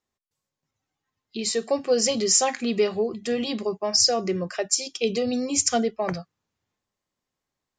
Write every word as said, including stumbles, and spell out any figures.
Il se composait de cinq libéraux, deux libres penseurs démocratiques et deux ministres indépendants.